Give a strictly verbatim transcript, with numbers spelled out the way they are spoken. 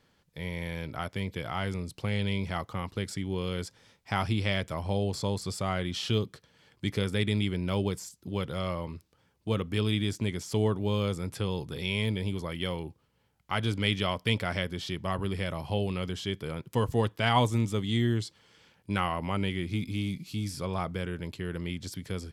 And I think that Eisen's planning, how complex he was, how he had the whole Soul Society shook because they didn't even know what's what um what ability this nigga's sword was until the end. And he was like, yo, I just made y'all think I had this shit, but I really had a whole nother shit that, for for thousands of years. Nah, my nigga, he he he's a lot better than Kira to me just because